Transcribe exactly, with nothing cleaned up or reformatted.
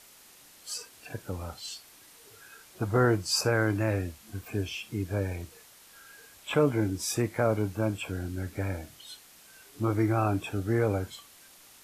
tickle us. The birds serenade, the fish evade. Children seek out adventure in their games, moving on to real exploration.